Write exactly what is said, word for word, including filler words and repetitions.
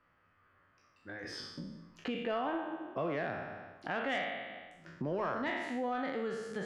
Nice. Keep going? Oh, yeah. Okay. More. The next one, it was the